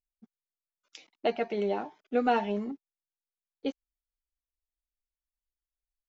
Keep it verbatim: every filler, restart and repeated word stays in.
La Capella, l'eau marine.